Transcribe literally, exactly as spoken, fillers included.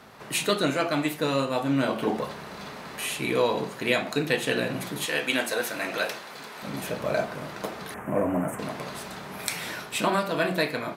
Și tot în joacă am zis că avem noi o trupă. Și eu scriam cântecele, nu știu ce, bineînțeles în engleză. Mi se părea că o română sună prost. Și la un moment dat a venit taică-mea